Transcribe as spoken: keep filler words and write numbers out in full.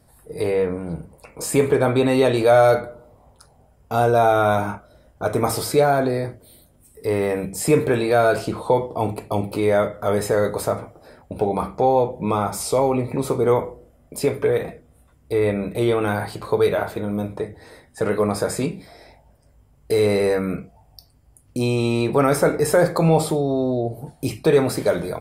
Eh, siempre también ella ligada a, la, a temas sociales, eh, siempre ligada al hip hop, aunque, aunque a, a veces haga cosas un poco más pop, más soul incluso, pero siempre eh, ella es una hip hopera, finalmente se reconoce así. Eh, y bueno, esa, esa es como su historia musical, digamos.